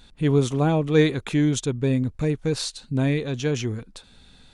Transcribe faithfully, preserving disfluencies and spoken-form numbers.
He was loudly accused of being a papist, nay, a Jesuit.